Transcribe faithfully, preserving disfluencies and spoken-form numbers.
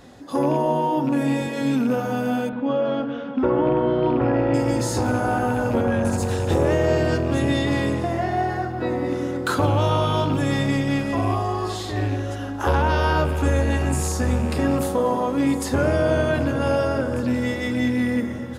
Hold me like we're lonely sirens. Help me, help me, call me. I've been sinking for eternity.